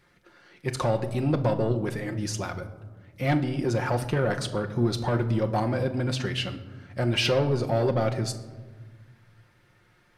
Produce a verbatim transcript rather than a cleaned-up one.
It's called In the Bubble with Andy Slavitt. Andy is a healthcare expert who was part of the Obama administration, and the show is all about his